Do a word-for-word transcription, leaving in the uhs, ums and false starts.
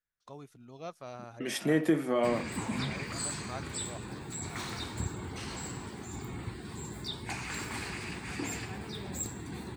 قوي في اللغة، مش فهيبقى نيتف، اه. هيبقى ماشي معاك بالراحة.